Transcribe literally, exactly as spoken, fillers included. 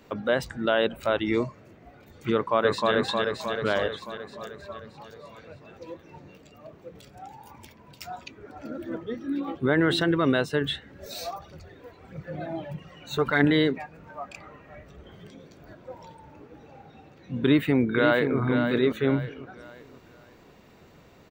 The best liar for you. Your correct liar. When you send him a message, so kindly brief him, brief him.